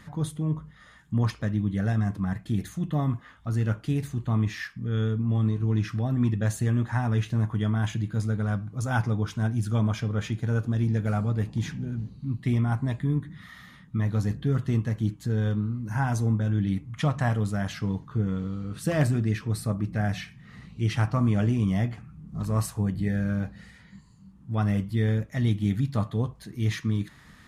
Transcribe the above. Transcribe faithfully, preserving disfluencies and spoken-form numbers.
találkoztunk, most pedig ugye lement már két futam, azért a két futam is ról is van mit beszélnünk, hála Istennek, hogy a második az legalább az átlagosnál izgalmasabbra sikeredett, mert így legalább ad egy kis témát nekünk, meg azért történtek itt házon belüli csatározások, szerződés hosszabbítás, és hát ami a lényeg, az az, hogy van egy eléggé vitatott, és még